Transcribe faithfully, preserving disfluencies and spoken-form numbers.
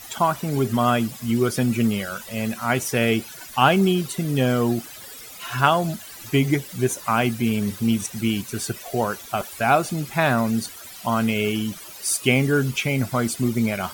talking with my U S engineer and I say, I need to know how big this I-beam needs to be to support a thousand pounds on a standard chain hoist moving at one